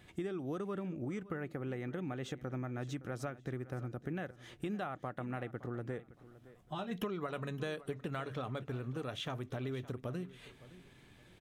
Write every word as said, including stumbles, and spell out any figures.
இதில் ஒருவரும் உயிர் பிழைக்கவில்லை என்று மலேசிய பிரதமர் நஜீப் ரசாக் தெரிவித்திருந்த பின்னர் இந்த ஆர்ப்பாட்டம் நடைபெற்றுள்ளது. ஆலைத்தொழில் வளமடைந்த எட்டு நாடுகள் அமைப்பிலிருந்து ரஷ்யாவை தள்ளி வைத்திருப்பது